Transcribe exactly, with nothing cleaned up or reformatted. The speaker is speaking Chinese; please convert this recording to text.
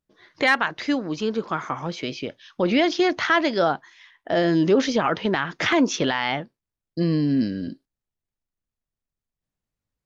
大家把推五经这块好好学学。我觉得其实他这个，嗯，刘氏小儿推拿看起来，嗯，